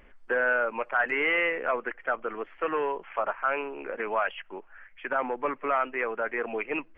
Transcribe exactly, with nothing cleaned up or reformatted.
د مطالعې او د کتاب د لوستلو فرهنګ رواج کو چې دا موبل پلان دی او دا ډېر مهم